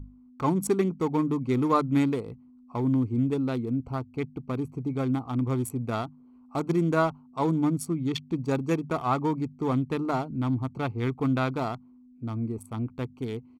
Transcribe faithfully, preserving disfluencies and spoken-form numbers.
counselling ತಗೊಂಡು ಗೆಲುವಾದ್ಮೇಲೆ ಅವನು ಹಿಂದೆಲ್ಲ ಎಂಥ ಕೆಟ್ಟ್ ಪರಿಸ್ಥಿತಿಗಳ್ನ ಅನುಭವಿಸಿದ್ದ, ಅದ್ರಿಂದ ಅವ್ನ್ ಮನ್ಸು ಎಷ್ಟ್ ಜರ್ಜರಿತ ಆಗೋಗಿತ್ತು ಅಂತೆಲ್ಲ ನಮ್ಹತ್ರ ಹೇಳ್ಕೊಂಡಾಗ ನಮ್ಗೆ ಸಂಕ್ಟಕ್ಕೆ